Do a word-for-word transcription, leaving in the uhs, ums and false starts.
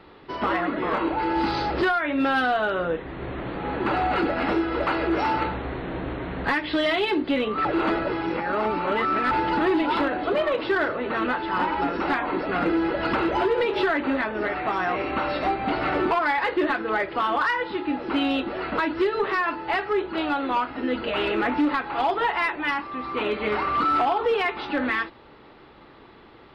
Story mode! Actually, I am getting what is that? Let me make sure. Let me make sure. Wait, no, not challenge mode. Practice mode. Let me make sure I do have the right file. Alright, I do have the right file. As you can see, I do have everything unlocked in the game. I do have all the at master stages, all the extra master.